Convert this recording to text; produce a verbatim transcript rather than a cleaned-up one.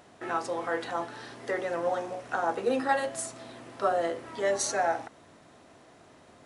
Now it's a little hard to tell. They're doing the rolling uh, beginning credits, but yes, uh,